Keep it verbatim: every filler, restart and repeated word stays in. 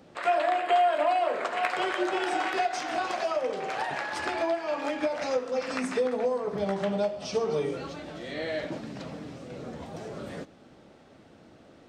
The Hangman Horror. Thank you, Music Chicago. Stick around. We've got the Ladies in Horror panel coming up shortly. Yeah.